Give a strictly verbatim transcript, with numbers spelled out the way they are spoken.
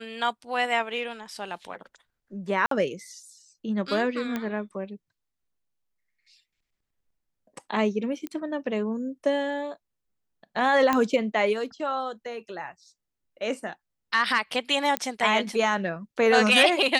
no puede abrir una sola puerta. Llaves. Y no puede uh-huh. abrir una sola puerta. Ay, yo no me hiciste una pregunta. Ah, de las ochenta y ocho teclas. Esa. Ajá, ¿qué tiene ochenta y ocho? Ah, el piano. Pero okay. no sé,